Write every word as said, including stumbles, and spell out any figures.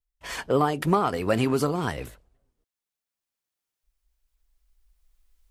Like Marley when he was alive.